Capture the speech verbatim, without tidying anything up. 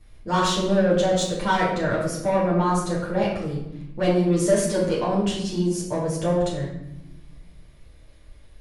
Lacheneur judged the character of his former master correctly when he resisted the entreaties of his daughter.